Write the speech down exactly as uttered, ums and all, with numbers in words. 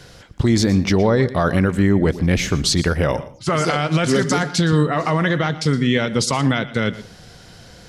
Please enjoy our interview with Nish from Cedar Hill. So uh, let's get back to, I, I want to get back to the uh, the song that uh,